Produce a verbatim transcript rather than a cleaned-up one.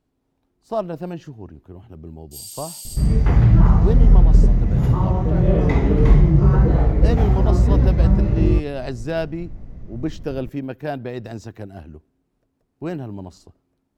صار لنا ثمان شهور يمكن واحنا بالموضوع، صح؟ وين المنصة تبعت وين المنصة تبعت اللي عزابي وبيشتغل في مكان بعيد عن سكن أهله؟ وين هالمنصة؟